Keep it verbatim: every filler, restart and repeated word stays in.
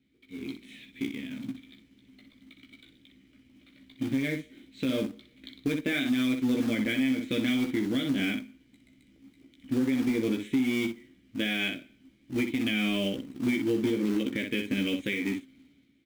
eight p.m. Okay, guys? So, with that, now it's a little more dynamic. So now if we run that, we're going to be able to see that we can now, we will be able to look at this and it'll say these